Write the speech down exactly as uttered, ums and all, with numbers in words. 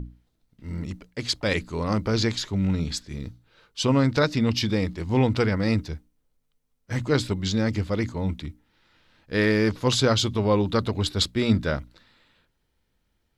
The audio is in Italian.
i ex PECO, no? I paesi ex comunisti, sono entrati in Occidente volontariamente, e questo bisogna anche fare i conti. E forse ha sottovalutato questa spinta.